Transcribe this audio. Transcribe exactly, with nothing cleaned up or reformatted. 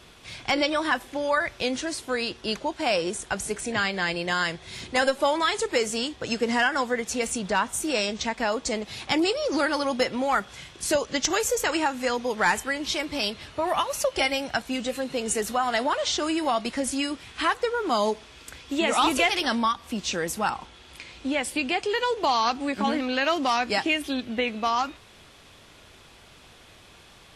And then you'll have four interest-free equal pays of sixty-nine ninety-nine. Now, the phone lines are busy, but you can head on over to T S C dot C A and check out and, and maybe learn a little bit more. So the choices that we have available, raspberry and champagne, but we're also getting a few different things as well. And I want to show you all because you have the remote. Yes, You're also you get getting a mop feature as well. Yes, you get Little Bob. We call mm-hmm. him Little Bob. Yep. He's Big Bob.